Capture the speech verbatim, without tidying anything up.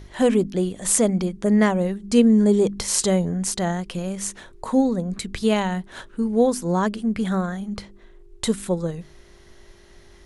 hurriedly ascended the narrow, dimly lit stone staircase, calling to Pierre, who was lagging behind, to follow.